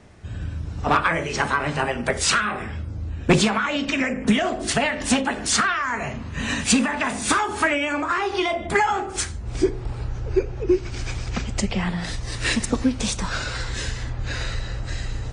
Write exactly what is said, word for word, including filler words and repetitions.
Aber alle diese Verräter werden bezahlen. Mit ihrem eigenen Blut werden sie bezahlen. Sie werden es saufen in ihrem eigenen Blut. Bitte gerne. Jetzt beruhig dich doch.